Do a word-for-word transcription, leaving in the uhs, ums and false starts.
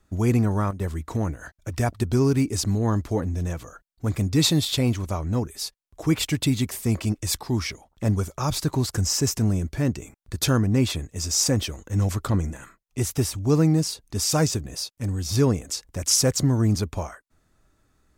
waiting around every corner, adaptability is more important than ever. When conditions change without notice, quick strategic thinking is crucial. And with obstacles consistently impending, determination is essential in overcoming them. It's this willingness, decisiveness, and resilience that sets Marines apart.